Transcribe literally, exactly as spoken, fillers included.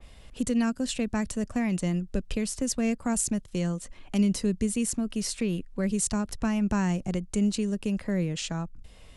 He did not go straight back to the Clarendon, but pierced his way across Smithfield and into a busy, smoky street where he stopped by and by at a dingy-looking courier's shop.